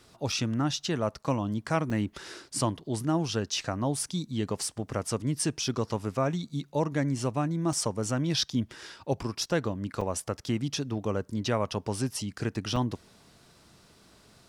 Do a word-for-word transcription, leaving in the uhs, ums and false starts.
osiemnaście lat kolonii karnej. Sąd uznał, że Cichanouski i jego współpracownicy przygotowywali i organizowali masowe zamieszki. Oprócz tego Mikoła Statkiewicz, długoletni działacz opozycji i krytyk rządu,